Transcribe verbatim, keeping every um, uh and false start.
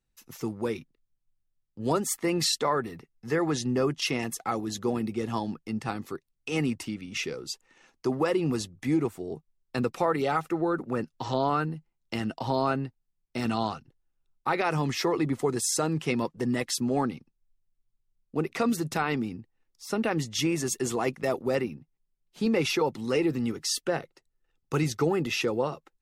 the wait. Once things started, there was no chance I was going to get home in time for any T V shows. The wedding was beautiful, and the party afterward went on and on and on. I got home shortly before the sun came up the next morning. When it comes to timing, sometimes Jesus is like that wedding. He may show up later than you expect, but he's going to show up.